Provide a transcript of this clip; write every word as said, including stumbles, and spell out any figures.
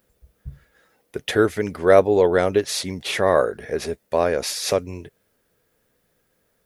The turf and gravel around it seemed charred, as if by a sudden